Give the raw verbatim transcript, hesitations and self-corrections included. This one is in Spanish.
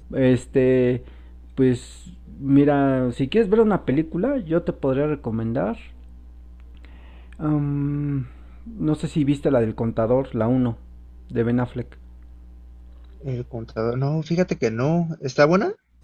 Este, pues mira, si quieres ver una película, yo te podría recomendar. Um, no sé si viste la del contador, la uno de Ben Affleck. El contador, no, fíjate que no. ¿Está buena?